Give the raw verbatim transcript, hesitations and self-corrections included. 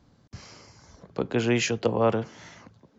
покажи еще товары